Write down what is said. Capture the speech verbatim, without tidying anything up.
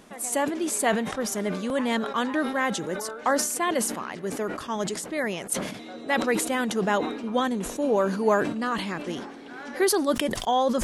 seventy-seven percent of U N M undergraduates are satisfied with their college experience. That breaks down to about one in four who are not happy. Here's a look at all the